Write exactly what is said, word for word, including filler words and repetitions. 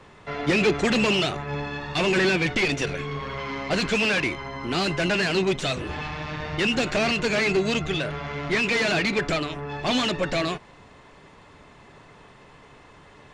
எங்க குடும்பம்னா அவங்களெல்லாம் வெட்டி எரிஞ்சிடறேன். அதுக்கு முன்னாடி நான் தண்டனை அனுபவிச்சாகணும். எந்த காரணத்துக்காக இந்த ஊருக்குள்ள என் கையால் அடிபட்டானோ அவமானப்பட்டானோ